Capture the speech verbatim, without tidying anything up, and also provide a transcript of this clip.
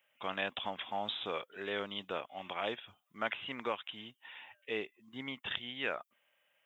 connaître en France Leonid Ondreev, Maxime Gorki et Dimitri